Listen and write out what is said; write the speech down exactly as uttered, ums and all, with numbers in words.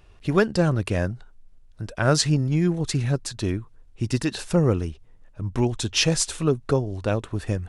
He went down again, and as he knew what he had to do, he did it thoroughly, and brought a chest full of gold out with him.